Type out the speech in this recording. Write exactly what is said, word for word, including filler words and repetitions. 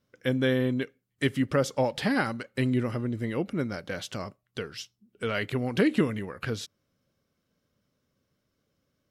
And then if you press Alt Tab and you don't have anything open in that desktop, there's like, it won't take you anywhere because